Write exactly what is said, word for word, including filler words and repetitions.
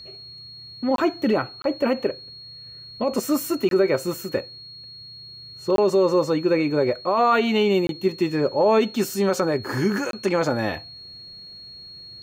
もう入ってるやん。入ってる入ってる。あとスッスっていくだけや、スッスって。そうそうそうそう、いくだけいくだけ。ああ、いいねいいねいいね、いってるいってるいってる。ああ、一気に進みましたね。ぐぐっときましたね。